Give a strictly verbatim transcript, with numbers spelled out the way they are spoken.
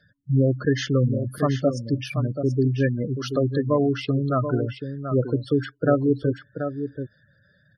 Nieokreślone, fantastyczne podejrzenie ukształtowało się nagle, jako coś prawie